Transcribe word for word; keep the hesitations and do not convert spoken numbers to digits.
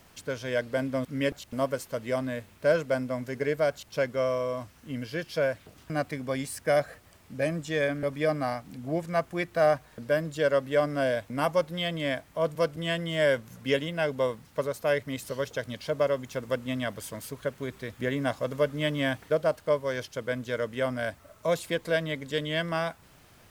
Myślę, że jak będą mieć nowe stadiony, też będą wygrywać, czego im życzę. Na tych boiskach będzie robiona główna płyta, będzie robione nawodnienie, odwodnienie w Bielinach, bo w pozostałych miejscowościach nie trzeba robić odwodnienia, bo są suche płyty. W Bielinach odwodnienie. Dodatkowo jeszcze będzie robione oświetlenie, gdzie nie ma.